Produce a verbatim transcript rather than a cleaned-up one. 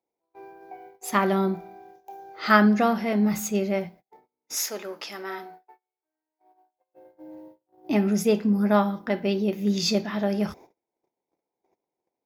سلام همراه مسیر سلوک من. امروز یک مراقبه ویژه برای